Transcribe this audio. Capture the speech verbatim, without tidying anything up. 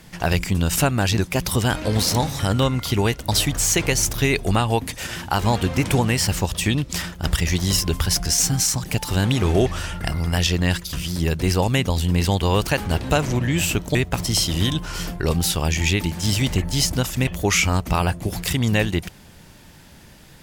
avec une femme âgée de quatre-vingt-onze ans, un homme qui l'aurait ensuite séquestré au Maroc avant de détourner sa fortune. Un préjudice de presque cinq cent quatre-vingt mille euros. Un nonagénaire qui vit désormais dans une maison de retraite n'a pas voulu se confier partie civile. L'homme sera jugé les dix-huit et dix-neuf mai prochains par la cour criminelle des